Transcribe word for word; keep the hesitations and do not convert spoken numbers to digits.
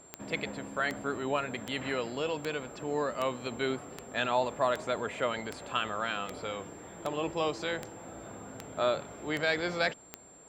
Ticket to Frankfurt, we wanted to give you a little bit of a tour of the booth and all the products that we're showing this time around. So come a little closer. Uh, we've this is actually